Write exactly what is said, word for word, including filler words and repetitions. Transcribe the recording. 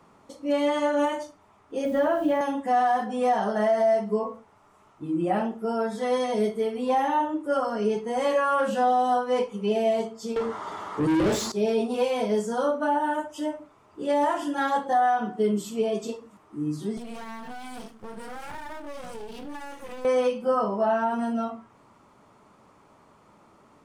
Śpiewać i do wianka białego, i wianko, że ty wianko, i te różowe kwieci. Już cię nie zobaczę, aż na tamtym świecie. I rzuć wianek pod ławę i nakryj go wanną.